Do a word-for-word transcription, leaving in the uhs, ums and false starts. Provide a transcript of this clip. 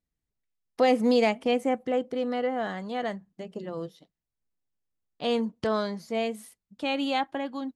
Pues mira que ese Play primero se va a dañar antes de que lo use. Entonces, quería preguntar.